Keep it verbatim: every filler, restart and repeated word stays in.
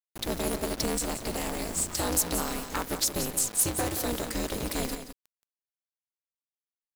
to availability in selected areas. Terms apply. Average speeds. See Vodafone dot co dot U K.